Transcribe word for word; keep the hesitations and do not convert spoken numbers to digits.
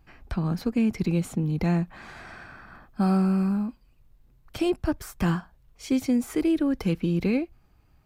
더 소개해드리겠습니다. 어, K-팝 스타 시즌 쓰리로 데뷔를